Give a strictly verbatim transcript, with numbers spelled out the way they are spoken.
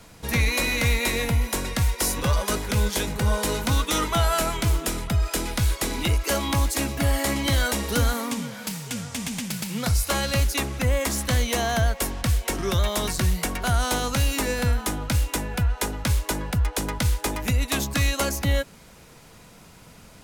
Ты снова кружит голову дурман, никому тебя не отдам. На столе теперь стоят розы алые. Видишь ты во сне